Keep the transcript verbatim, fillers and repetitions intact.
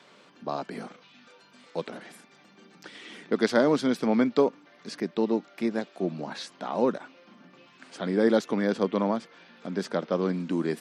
va a peor, otra vez. Lo que sabemos en este momento es que todo queda como hasta ahora. Sanidad y las comunidades autónomas han descartado endurecer